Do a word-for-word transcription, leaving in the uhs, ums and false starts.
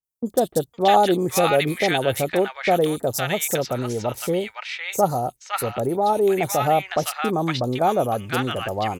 पञ्चचत्वारिंशदधिकनवशतोत्तरैकसहस्रतमे वर्षे सः स्वपरिवारेण सह पश्चिमं बङ्गालराज्यं गतवान्।